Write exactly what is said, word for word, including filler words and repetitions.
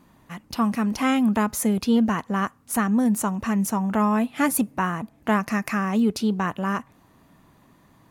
ทองคำแท่งรับซื้อที่บาทละ สามหมื่นสองพันสองร้อยห้าสิบ บาทราคาขายอยู่ที่บาทละ